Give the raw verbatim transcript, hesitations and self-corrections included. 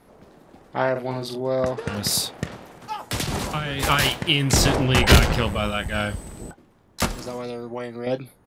I have one as well. Nice. I I instantly got killed by that guy. Is that why they're wearing red?